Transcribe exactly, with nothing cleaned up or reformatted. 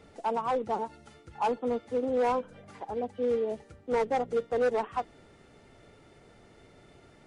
العودة الفلسطينية التي ما زالت مستمرة حتى